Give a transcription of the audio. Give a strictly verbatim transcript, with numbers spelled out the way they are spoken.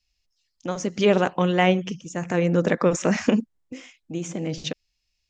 no se pierda online, que quizás está viendo otra cosa, dicen ellos.